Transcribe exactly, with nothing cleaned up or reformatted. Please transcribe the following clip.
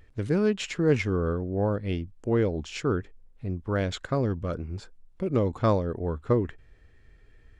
The village treasurer wore a boiled shirt and brass collar buttons, but no collar or coat.